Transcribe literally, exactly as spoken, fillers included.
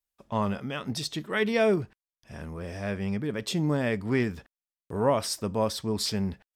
on Mountain District Radio, and we're having a bit of a chinwag with Ross the Boss Wilson